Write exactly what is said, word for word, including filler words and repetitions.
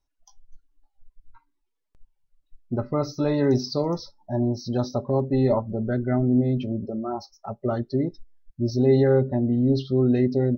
The first layer is source, and it's just a copy of the background image with the masks applied to it. This layer can be useful later